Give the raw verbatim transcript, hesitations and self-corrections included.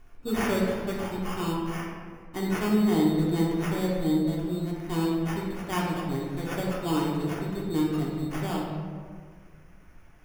He searched for six months, and some men began to say of him that he had found cheap establishments for such wines as he could make them himself.